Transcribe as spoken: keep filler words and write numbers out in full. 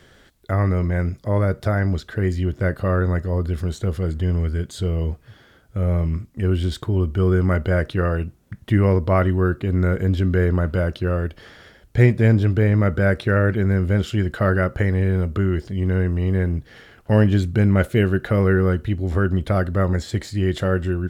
I don't know, man. All that time was crazy with that car and like all the different stuff I was doing with it. So um, it was just cool to build it in my backyard, do all the body work in the engine bay in my backyard, paint the engine bay in my backyard, and then eventually the car got painted in a booth, you know what I mean? And orange has been my favorite color. Like, people have heard me talk about my sixty-eight Charger